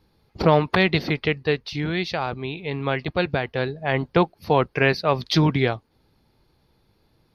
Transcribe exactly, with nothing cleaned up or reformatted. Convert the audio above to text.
Pompey defeated the Jewish army in multiple battles and took the fortress of Judea.